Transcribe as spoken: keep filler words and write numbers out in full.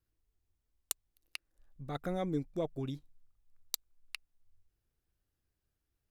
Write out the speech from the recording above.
Bakanga mengkuwa kuli.